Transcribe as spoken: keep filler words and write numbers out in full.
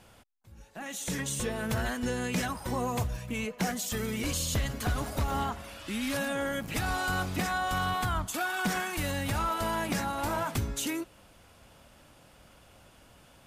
爱是绚烂的烟火，遗憾是一线昙花。叶儿飘飘，船儿也摇啊摇。